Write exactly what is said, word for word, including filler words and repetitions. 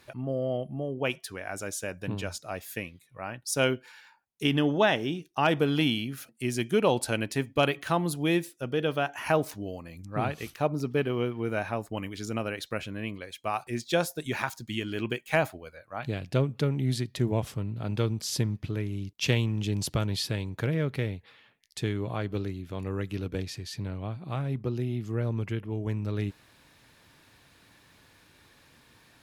more more weight to it, as I said, than mm. just I think, right? So in a way, I believe is a good alternative, but it comes with a bit of a health warning, right? Mm. It comes a bit of a, with a health warning, which is another expression in English, but it's just that you have to be a little bit careful with it, right? Yeah, don't don't use it too often, and don't simply change in Spanish saying creo que to I believe on a regular basis. You know, I, I believe Real Madrid will win the league.